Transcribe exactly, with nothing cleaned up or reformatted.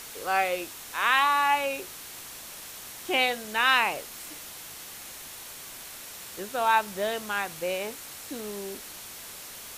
Like, I cannot. And so I've done my best to